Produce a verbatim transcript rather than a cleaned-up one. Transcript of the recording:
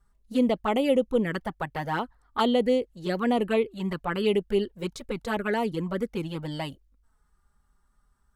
இந்தப் படையெடுப்பு நடத்தப்பட்டதா அல்லது யவனர்கள் இந்தப் படையெடுப்பில் வெற்றி பெற்றார்களா என்பது தெரியவில்லை.